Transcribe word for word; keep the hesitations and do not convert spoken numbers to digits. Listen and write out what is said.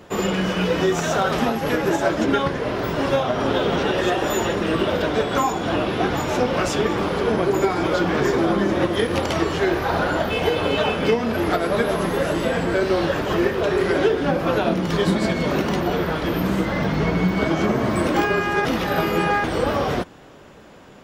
Des certificats, des certificats. Le temps sont passés. On a un immobilier et je donne à la tête du pays un homme qui est très susceptible.